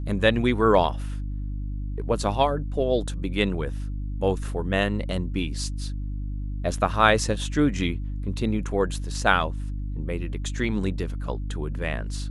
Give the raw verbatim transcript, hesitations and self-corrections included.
and then we were off. It was a hard pull to begin with, both for men and beasts, as the high sastrugi continued towards the south and made it extremely difficult to advance.